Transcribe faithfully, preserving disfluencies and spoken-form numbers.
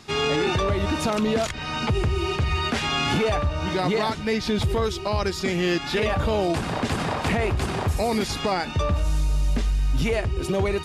Hey, you, you can turn me up. Yeah. We got yeah. Rock Nation's first artist in here, J. Yeah. Cole. Hey. On the spot. Yeah, there's no way to